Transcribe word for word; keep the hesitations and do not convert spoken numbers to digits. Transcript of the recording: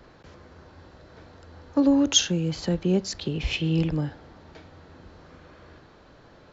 лучшие советские фильмы